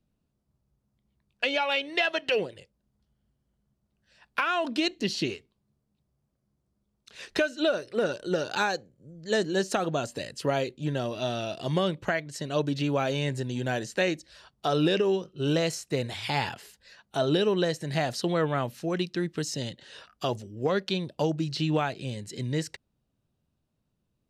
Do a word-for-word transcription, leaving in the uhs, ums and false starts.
And y'all ain't never doing it. I don't get the shit. Cause look, look, look, I let, let's talk about stats, right? You know, uh, among practicing O B G Y Ns in the United States, a little less than half, a little less than half, somewhere around forty-three percent of working O B G Y Ns in this